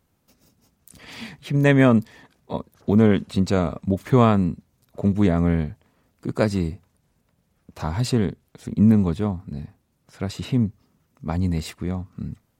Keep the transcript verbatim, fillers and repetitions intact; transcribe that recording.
힘내면 어, 오늘 진짜 목표한 공부 양을 끝까지 다 하실 수 있는 거죠. 네. 슬아 씨 힘 많이 내시고요. 음.